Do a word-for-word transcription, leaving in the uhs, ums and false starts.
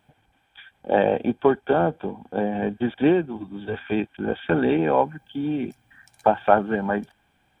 É, e, portanto, é, desver dos efeitos dessa lei, é óbvio que, passados aí mais